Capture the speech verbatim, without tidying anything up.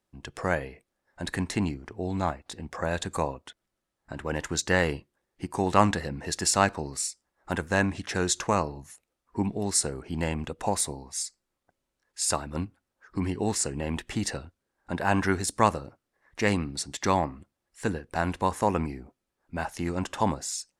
to pray, and continued all night in prayer to God. And when it was day, he called unto him his disciples, and of them he chose twelve, whom also he named apostles: Simon, whom he also named Peter, and Andrew his brother, James and John, Philip and Bartholomew, Matthew and Thomas,